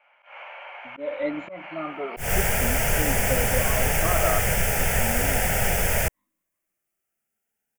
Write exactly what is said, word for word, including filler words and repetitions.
The exact number of victims is uh, the Al-Qaeda.